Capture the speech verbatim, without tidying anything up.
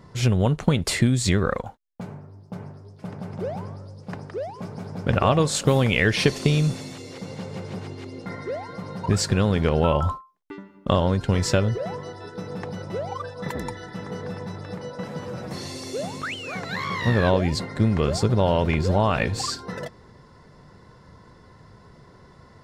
Version one point two zero. An auto-scrolling airship theme? This can only go well. Oh, only twenty-seven? Look at all these Goombas. Look at all these lives.